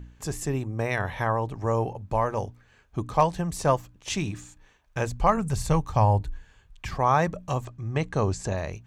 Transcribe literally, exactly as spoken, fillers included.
City Mayor Harold Rowe Bartle, who called himself chief as part of the so-called Tribe of Mikwase,